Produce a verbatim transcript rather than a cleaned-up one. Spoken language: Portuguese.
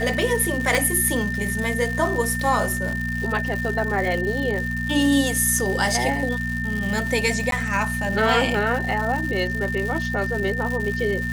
Ela é bem assim, parece simples, mas é tão gostosa. Uma que é toda amarelinha? Isso, acho é. que é com manteiga de garrafa, não é? Aham, ela mesma, é bem gostosa mesmo. Normalmente